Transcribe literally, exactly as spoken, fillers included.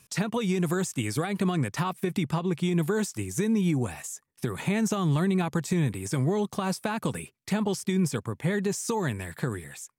Temple University is ranked among the top fifty public universities in the U S Through hands-on learning opportunities and world-class faculty, Temple students are prepared to soar in their careers.